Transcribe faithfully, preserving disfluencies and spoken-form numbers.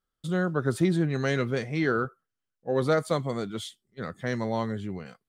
because he's in your main event here, or was that something that just, you know, came along as you went?